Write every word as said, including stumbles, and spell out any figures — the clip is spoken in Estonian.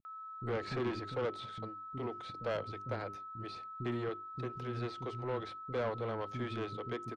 üheks selliseks oletuseks on tulukesed taevased tähed, mis heliotsentrilises kosmoloogias peavad olema füüsilised objektid